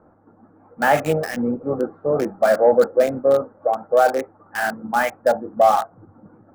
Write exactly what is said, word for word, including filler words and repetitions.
Magin and included stories by Robert Weinberg, John Kralik, and Mike W. Barr.